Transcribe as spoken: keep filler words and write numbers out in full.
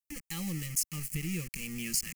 elements of video game music.